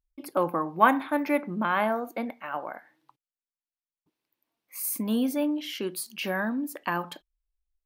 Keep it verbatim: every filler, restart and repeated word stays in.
over one hundred miles an hour. Sneezing shoots germs out